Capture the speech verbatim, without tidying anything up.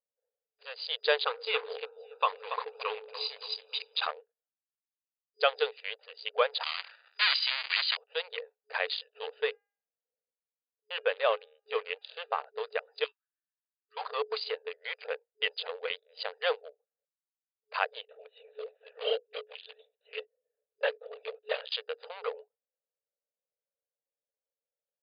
仔细沾上芥末，放入口中细细品尝。张正渠仔细观察，内心微小尊严开始作祟。日本料理就连吃法都讲究，如何不显得愚蠢，便成为一项任务。他意图行动自若，又不失礼节，但颇有家世的从容。